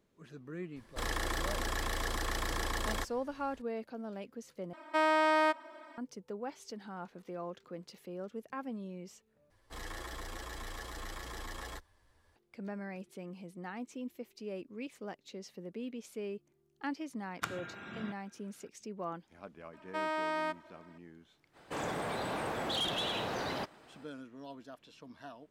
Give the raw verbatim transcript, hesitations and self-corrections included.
was the breeding place. Once all the hard work on the lake was finished, we planted the western half of the old Quinta field with avenues, commemorating his nineteen fifty-eight wreath lectures for the B B C and his knighthood in nineteen sixty-one. He had the idea of building these avenues. Mister Berners were always after some help,